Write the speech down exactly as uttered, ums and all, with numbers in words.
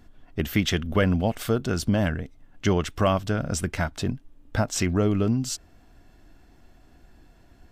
It featured Gwen Watford as Mary, George Pravda as the captain, Patsy Rowlands